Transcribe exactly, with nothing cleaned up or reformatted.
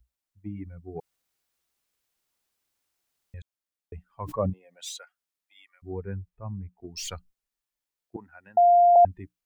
viime vuonna. Hakaniemessä viime vuoden tammikuussa, kun hänen tippui